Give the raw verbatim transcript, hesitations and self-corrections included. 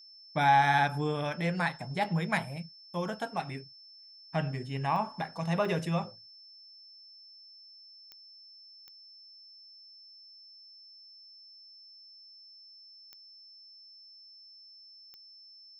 và vừa đem lại cảm giác mới mẻ. Tôi rất thích loại biểu hình biểu diễn đó, bạn có thấy bao giờ chưa?